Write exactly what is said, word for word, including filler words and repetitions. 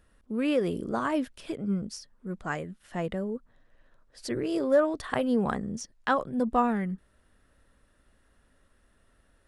"Really, live kittens," replied Fido. "Three little tiny ones, out in the barn."